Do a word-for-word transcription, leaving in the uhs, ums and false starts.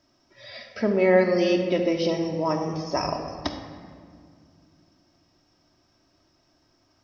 Premier League Division One South.